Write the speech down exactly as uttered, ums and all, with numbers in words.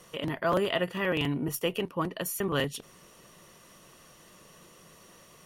in an early Ediacaran mistaken point assemblage.